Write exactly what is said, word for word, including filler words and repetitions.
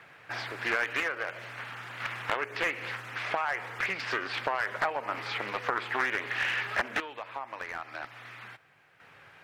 with the idea that I would take five pieces, five elements from the first reading and build a homily on them.